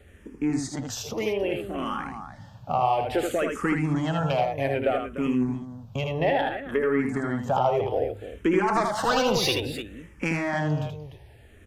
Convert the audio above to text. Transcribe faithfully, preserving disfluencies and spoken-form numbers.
is extremely high. Uh, just like creating the internet ended up being, in net, very, very valuable. But you have a frenzy, and